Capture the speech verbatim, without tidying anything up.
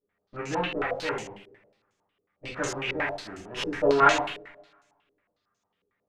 Remember the thing, because we have to. This is the life